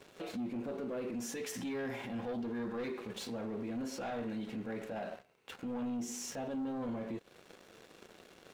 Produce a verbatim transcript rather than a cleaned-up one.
You can put the bike in sixth gear and hold the rear brake, which the lever will be on this side, and then you can brake that twenty-seven mil, and might be